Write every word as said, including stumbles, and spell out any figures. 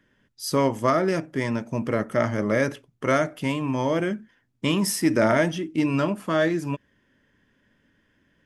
Só vale a pena comprar carro elétrico para quem mora em cidade e não faz